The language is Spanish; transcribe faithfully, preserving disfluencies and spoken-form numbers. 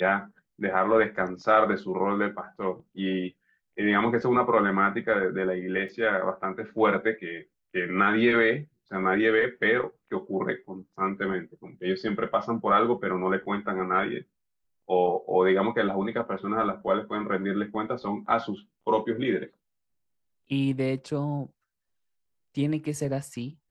ya dejarlo descansar de su rol de pastor. Y, y digamos que esa es una problemática de, de la iglesia bastante fuerte que, que nadie ve, o sea, nadie ve, pero que ocurre constantemente. Como que ellos siempre pasan por algo, pero no le cuentan a nadie. O, o digamos que las únicas personas a las cuales pueden rendirles cuentas son a sus propios líderes. Y de hecho, tiene que ser así,